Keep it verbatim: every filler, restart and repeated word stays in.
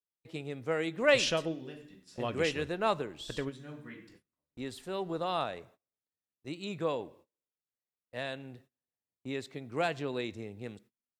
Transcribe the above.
making him very great, the shuttle lifted and greater than others. But there was no great difference. He is filled with I, the ego, and he is congratulating himself